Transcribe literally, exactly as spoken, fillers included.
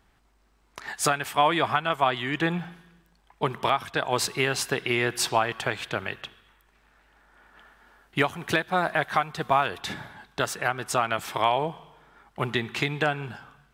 Seine Frau Johanna war Jüdin und brachte aus erster Ehe zwei Töchter mit. Jochen Klepper erkannte bald, dass er mit seiner Frau und den Kindern